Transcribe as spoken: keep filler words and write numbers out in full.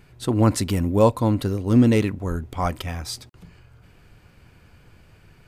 So once again, welcome to the Illuminated Word podcast.